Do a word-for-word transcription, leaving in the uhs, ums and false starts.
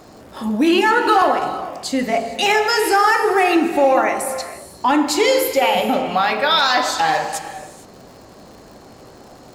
We are going to the Amazon rainforest on Tuesday. Oh my gosh. At